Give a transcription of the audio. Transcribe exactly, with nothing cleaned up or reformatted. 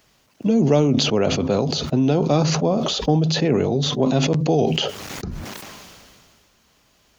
No roads were ever built, and no earthworks or materials were ever bought.